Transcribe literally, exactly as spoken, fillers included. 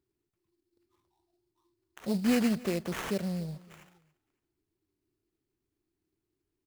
Убери ты эту херню.